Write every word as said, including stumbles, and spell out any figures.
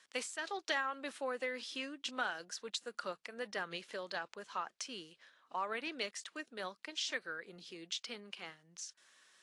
They settled down before their huge mugs, which the cook and the dummy filled up with hot tea, already mixed with milk and sugar in huge tin cans.